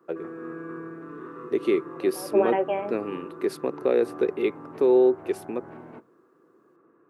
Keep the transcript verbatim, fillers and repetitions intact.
देखिए किस्मत किस्मत का ऐसे तो एक तो किस्मत